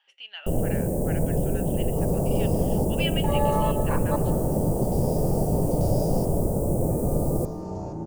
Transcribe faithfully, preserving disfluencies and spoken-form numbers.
destinado para para personas en esa condición. Obviamente que si tratamos